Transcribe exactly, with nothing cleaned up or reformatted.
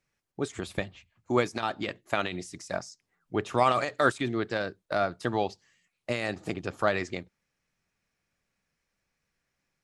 was Chris Finch, who has not yet found any success with Toronto, or excuse me, with the uh, Timberwolves, and think it's a Friday's game.